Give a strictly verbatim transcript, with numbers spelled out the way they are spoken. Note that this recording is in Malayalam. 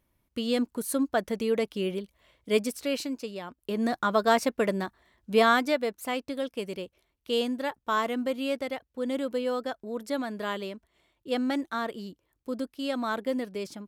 പിഎം കുസും പദ്ധതിയുടെ കീഴിൽ രജിസ്ട്രേഷൻ ചെയ്യാം എന്ന് അവകാശപ്പെടുന്ന വ്യാജ വെബ്സൈറ്റുകൾക്കെതിരെ കേന്ദ്ര പാരമ്പര്യേതര പുനരുപയോഗ ഊർജ്ജ മന്ത്രാലയം എംഎൻആർഇ പുതുക്കിയ മാർഗനിർദേശം